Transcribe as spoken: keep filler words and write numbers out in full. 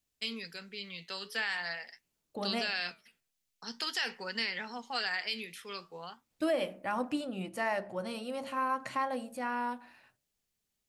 A 女跟 B 女都在国内。都在啊都在国内，然后后来 A 女出了国。对，然后 B 女在国内，因为她开了一家